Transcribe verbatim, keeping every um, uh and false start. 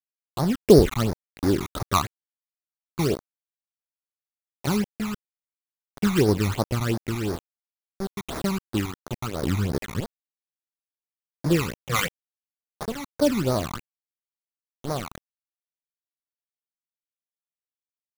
安定感という方。そう。あいた企業で働いているお客さんという方がいるんですね。で、この二人が、まあ、